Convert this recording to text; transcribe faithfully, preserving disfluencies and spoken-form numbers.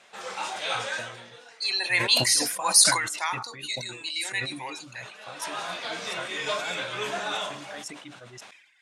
Il remix fu ascoltato più di un milione di volte.